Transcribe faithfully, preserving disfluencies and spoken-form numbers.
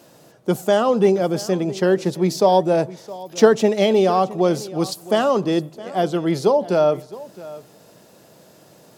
The founding of Ascending Church, as we saw, the church in Antioch was, was founded as a result of